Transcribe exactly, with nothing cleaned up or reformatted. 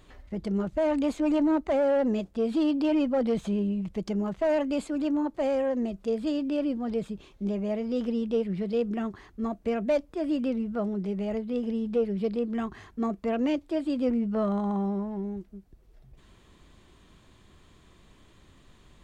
Faites-moi faire des souliers, mon père, mettez-y des rubans dessus. Faites-moi faire des souliers, mon père, mettez-y des rubans dessus. Des verts, des gris, des rouges, des blancs. Mon père, mettez-y des rubans. Des verts, des gris, des rouges, des blancs. Mon père, mettez-y des rubans.